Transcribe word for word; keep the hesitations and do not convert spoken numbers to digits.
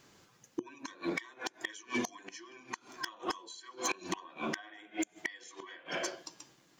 Un tancat és un conjunt que el del seu complementari és obert.